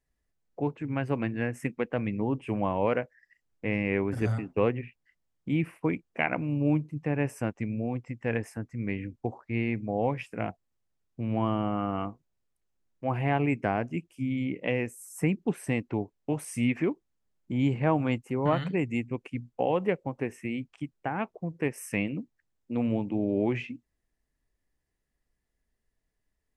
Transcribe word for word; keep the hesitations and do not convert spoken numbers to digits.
Curtos mais ou menos, né? cinquenta minutos, uma hora, é, os Aham. episódios. E foi, cara, muito interessante, muito interessante mesmo, porque mostra uma, uma realidade que é cem por cento possível e realmente eu Uhum. acredito que pode acontecer e que está acontecendo no mundo hoje.